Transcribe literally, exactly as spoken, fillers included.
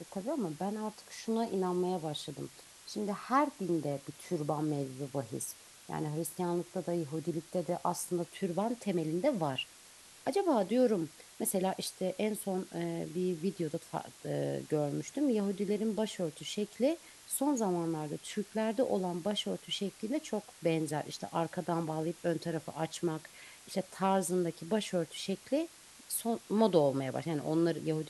E, tabii ama ben artık şuna inanmaya başladım. Şimdi her dinde bir türban mevzu bahis. Yani Hristiyanlıkta da Yahudilikte de aslında türban temelinde var. Acaba diyorum mesela işte en son e, bir videoda fa- e, görmüştüm. Yahudilerin başörtü şekli son zamanlarda Türklerde olan başörtü şekline çok benzer. İşte arkadan bağlayıp ön tarafı açmak, işte tarzındaki başörtü şekli son moda olmaya başladı. Yani onlar Yahudi